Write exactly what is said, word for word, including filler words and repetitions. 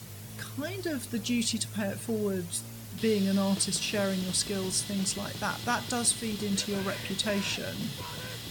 kind of the duty to pay it forward, being an artist, sharing your skills, things like that, that does feed into your reputation.